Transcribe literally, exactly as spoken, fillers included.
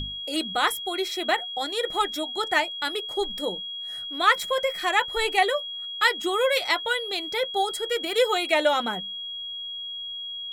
এই বাস পরিষেবার অনির্ভরযোগ্যতায় আমি ক্ষুব্ধ। মাঝপথে খারাপ হয়ে গেল আর জরুরি অ্যাপয়েন্টমেন্টটায় পৌঁছতে দেরি হয়ে গেল আমার!